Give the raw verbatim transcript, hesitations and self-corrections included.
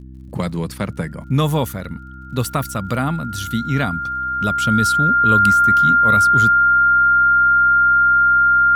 układu otwartego. Nowoferm, dostawca bram, drzwi i ramp dla przemysłu, logistyki oraz użytkowników.